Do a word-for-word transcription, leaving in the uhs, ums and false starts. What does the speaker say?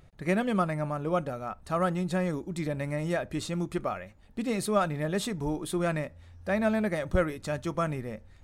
တကယ်တော့မြန်မာနိုင်ငံမှာလိုအပ်တာကထာဝရငြိမ်းချမ်းရေးကိုဥတီတဲ့နိုင်ငံရေးအဖြစ်ရှင်းမှုဖြစ်ပါတယ်ပြည်ထောင်စုအနေနဲ့လက်ရှိဘို့အစိုးရနဲ့တိုင်းနယ်လက်နက်ကိုင်အဖွဲ့တွေအကြားကြိုးပမ်းနေတဲ့